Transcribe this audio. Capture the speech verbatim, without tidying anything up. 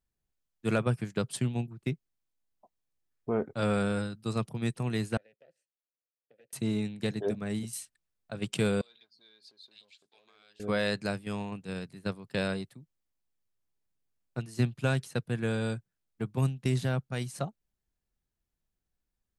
de là-bas que je dois absolument goûter. Ouais, Euh, dans un premier temps, les arepas. C'est une galette de ok. maïs avec euh, du fromage, Ouais. ouais, de la viande, euh, des avocats et tout. Un deuxième plat qui s'appelle euh, le bandeja paisa.